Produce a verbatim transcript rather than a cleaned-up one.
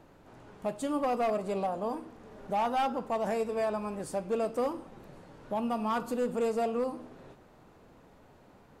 పశ్చిమ గోదావరి జిల్లాలో దాదాపు పదహైదు వేల మంది సభ్యులతో వంద మార్చురీ ఫ్రీజర్లు,